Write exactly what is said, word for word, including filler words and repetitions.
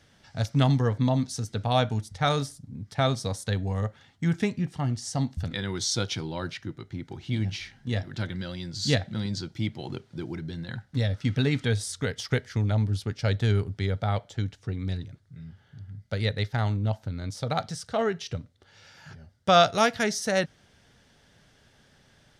a number of months as the Bible tells tells us they were, you would think you'd find something. And it was such a large group of people, huge. Yeah, yeah. We're talking millions, yeah. millions of people that, that would have been there. Yeah, if you believe the script, scriptural numbers, which I do, it would be about two to three million. Mm-hmm. But yet they found nothing, and so that discouraged them. Yeah. But like I said,